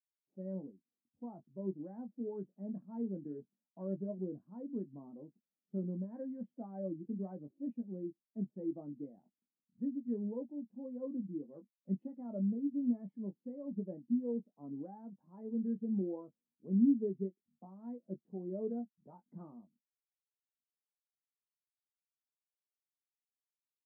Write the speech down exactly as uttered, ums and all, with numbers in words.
family. Plus, both RAV fours and Highlanders are available in hybrid models, so no matter your style, you can drive efficiently and save on gas. Visit your local Toyota dealer and check out amazing national sales event deals on RAVs, Highlanders, and more when you visit buy a toyota dot com.